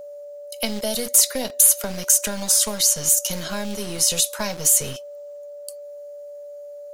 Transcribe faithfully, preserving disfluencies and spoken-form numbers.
Embedded scripts from external sources can harm the user's privacy.